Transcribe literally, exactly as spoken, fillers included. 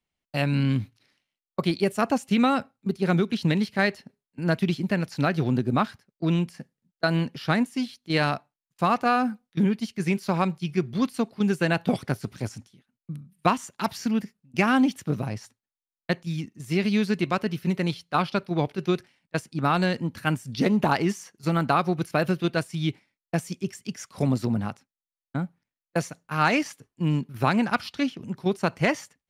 Ähm, okay, jetzt hat das Thema mit ihrer möglichen Männlichkeit natürlich international die Runde gemacht und dann scheint sich der Vater genötigt gesehen zu haben, die Geburtsurkunde seiner Tochter zu präsentieren. Was absolut gar nichts beweist. Ja, die seriöse Debatte, die findet ja nicht da statt, wo behauptet wird, dass Imane 'n Transgender ist, sondern da, wo bezweifelt wird, dass sie dass sie X X-Chromosomen hat, ne? Das heißt, 'n Wangenabstrich und 'n kurzer Test